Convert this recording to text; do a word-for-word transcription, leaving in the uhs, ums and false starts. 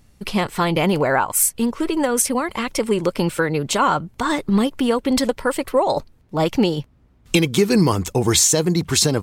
you can't find anywhere else, including those who aren't actively looking for a new job, but might be open to the perfect role, like me. In a given month, over seventy percent of